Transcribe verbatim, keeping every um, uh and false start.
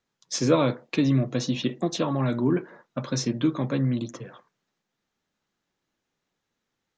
César a quasiment pacifié entièrement la Gaule après ces deux campagnes militaires.